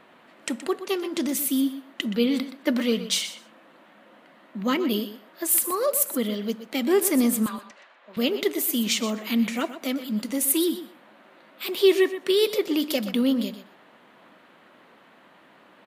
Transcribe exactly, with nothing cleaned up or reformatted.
to put them into the sea to build the bridge. One day, a small squirrel with pebbles in his mouth went to the seashore and dropped them into the sea. And he repeatedly kept doing it.